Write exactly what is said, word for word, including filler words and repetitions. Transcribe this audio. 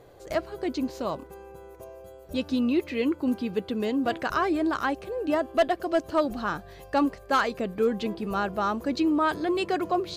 Eva ka jingsom. Yaki nutrient kum ki vitamin bat ka ayan la icon diat bat ka bathau bha kam khta I ka dur jing ki mar bam ka jing mat la ne ka rukom